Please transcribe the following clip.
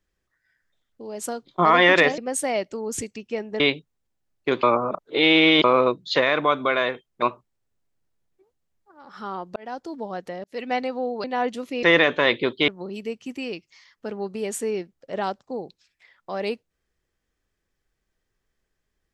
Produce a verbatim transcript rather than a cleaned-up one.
तो ऐसा हाँ मतलब यार कुछ है ऐसे फेमस है तो सिटी के अंदर। ही, क्योंकि अ, ये अ, शहर बहुत बड़ा है तो हाँ बड़ा तो बहुत है। फिर मैंने वो मीनार जो फेमस सही रहता है क्योंकि वही देखी थी एक, पर वो भी ऐसे रात को। और एक